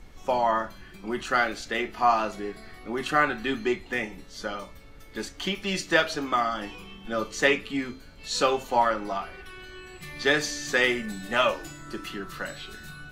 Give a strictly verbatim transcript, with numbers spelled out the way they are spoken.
far, and we're trying to stay positive, and we're trying to do big things. So just keep these steps in mind, and they'll take you so far in life. Just say no to peer pressure.